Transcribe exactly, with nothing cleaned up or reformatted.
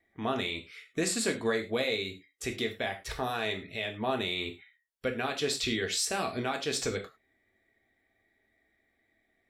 money. This is a great way to give back time and money, but not just to yourself, not just to the